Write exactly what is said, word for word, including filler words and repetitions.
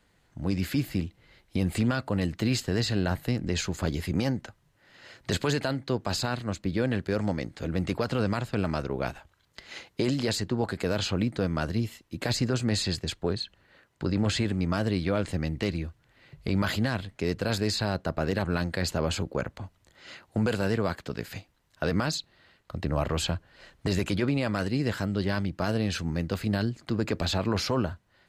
muy difícil, y encima con el triste desenlace de su fallecimiento. Después de tanto pasar, nos pilló en el peor momento, el veinticuatro de marzo en la madrugada. Él ya se tuvo que quedar solito en Madrid y casi dos meses después pudimos ir mi madre y yo al cementerio e imaginar que detrás de esa tapadera blanca estaba su cuerpo. Un verdadero acto de fe. Además, continúa Rosa, desde que yo vine a Madrid dejando ya a mi padre en su momento final, tuve que pasarlo sola,